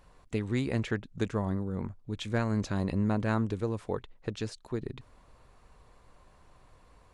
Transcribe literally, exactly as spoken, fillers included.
They re-entered the drawing-room, which Valentine and Madame de Villefort had just quitted.